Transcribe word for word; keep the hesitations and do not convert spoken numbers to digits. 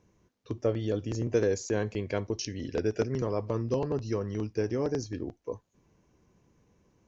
Tuttavia il disinteresse anche in campo civile determinò l'abbandono di ogni ulteriore sviluppo.